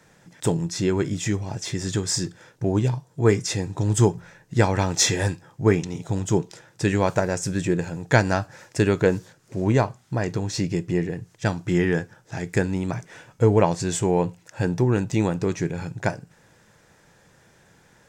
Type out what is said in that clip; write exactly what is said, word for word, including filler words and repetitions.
总结为一句话，其实就是不要为钱工作，要让钱为你工作。这句话大家是不是觉得很干啊？这就跟不要卖东西给别人，让别人来跟你买。而我老实说，很多人听完都觉得很干。